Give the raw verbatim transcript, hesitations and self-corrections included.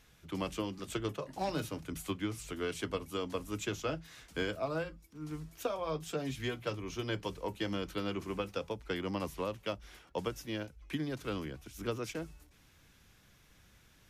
Tłumaczą, dlaczego to one są w tym studiu, z czego ja się bardzo, bardzo cieszę, ale cała część wielka drużyny pod okiem trenerów Roberta Popka i Romana Solarka obecnie pilnie trenuje. Coś zgadza się?